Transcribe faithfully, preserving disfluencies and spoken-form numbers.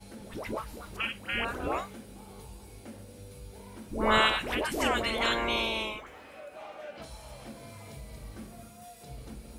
Ma quanti sono degli anni?